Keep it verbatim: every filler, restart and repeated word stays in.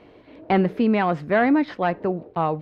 And the female is very much like the uh,